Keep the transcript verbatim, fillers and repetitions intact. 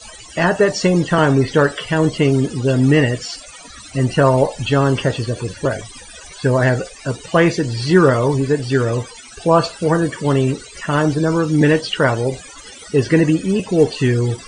At that same time, we start counting the minutes until John catches up with Fred. So I have a place at zero, he's at zero, plus four hundred twenty times the number of minutes traveled is going to be equal to